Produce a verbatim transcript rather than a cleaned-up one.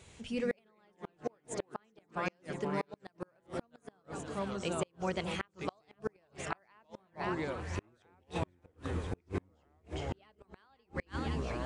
Computer analyzed reports to find embryos with the normal number of chromosomes. chromosomes. They say more than half of all embryos are abnormal. Embryos.